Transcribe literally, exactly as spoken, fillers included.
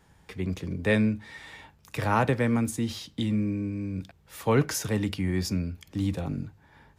Blickwinkeln. Denn gerade wenn man sich in volksreligiösen Liedern